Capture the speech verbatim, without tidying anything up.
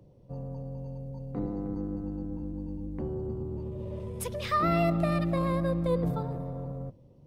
Taking higher than I've ever been before.